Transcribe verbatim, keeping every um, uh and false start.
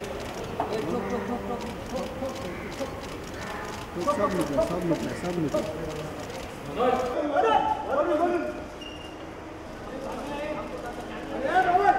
सब निकला सब निकला सब निकला